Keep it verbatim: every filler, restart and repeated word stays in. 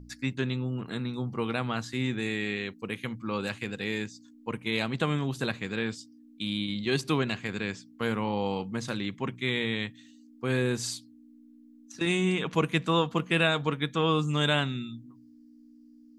escrito en ningún, en ningún programa así de, por ejemplo, de ajedrez, porque a mí también me gusta el ajedrez y yo estuve en ajedrez, pero me salí porque, pues, sí, porque todo, porque era, porque todos no eran